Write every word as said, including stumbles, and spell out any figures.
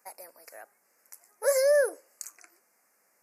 That didn't wake her up. Woohoo!